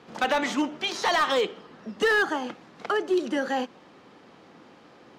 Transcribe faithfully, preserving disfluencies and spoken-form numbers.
Madame, je vous pisse à l'arrêt. De Ray, Odile de Ray.